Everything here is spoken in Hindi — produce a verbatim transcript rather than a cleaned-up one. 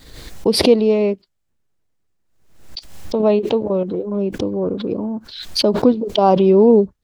उसके लिए। तो वही तो बोल रही हूँ, वही तो बोल रही हूँ, सब कुछ बता रही हूँ।